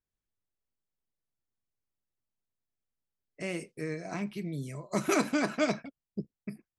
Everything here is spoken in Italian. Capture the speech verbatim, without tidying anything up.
È eh, anche mio.